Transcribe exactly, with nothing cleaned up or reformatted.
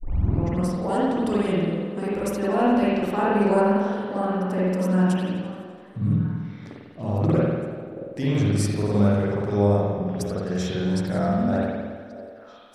Možno len túto jednu. Hej, proste len tejto farby, len, len tejto značky. Hmm. Dobre. Tým, že ty si potom aj prekopila v podstate ešte dneska aj